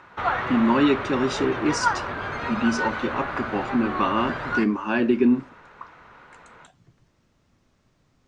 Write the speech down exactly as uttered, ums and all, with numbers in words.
Die neue Kirche ist, wie dies auch die abgebrochene war, dem Hl.